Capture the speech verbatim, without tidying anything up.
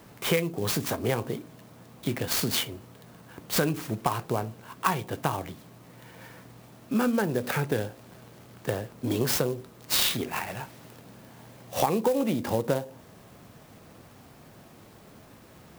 天国是怎么样的一个事情，征服八端，爱的道理。慢慢的，他的的名声起来了。皇宫里头的